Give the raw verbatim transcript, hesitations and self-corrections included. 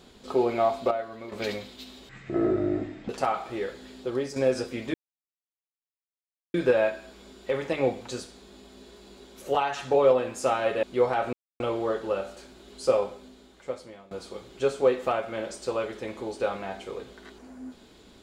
cooling off by removing the top here. The reason is if you do do that, everything will just flash boil inside and you'll have nowhere it left. So trust me on this one. Just wait five minutes till everything cools down naturally.